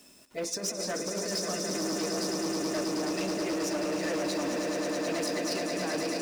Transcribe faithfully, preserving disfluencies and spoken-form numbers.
Estos sacerdotes contribuyeron significativamente al desarrollo de los hombres, en especial en la